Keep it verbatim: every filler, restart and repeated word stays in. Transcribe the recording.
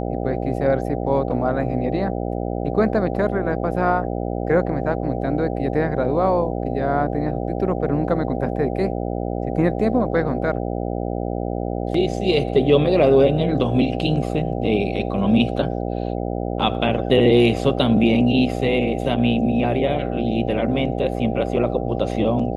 y pues quise ver si puedo tomar la ingeniería. Y cuéntame, Charlie, la vez pasada creo que me estaba comentando de que ya te habías graduado, que ya tenías tu título, pero nunca me contaste de qué. Si tienes tiempo, me puedes contar. Sí, sí, este, yo me gradué en el dos mil quince de economista. Aparte de eso, también hice, o sea, mi, mi área literalmente siempre ha sido la computación.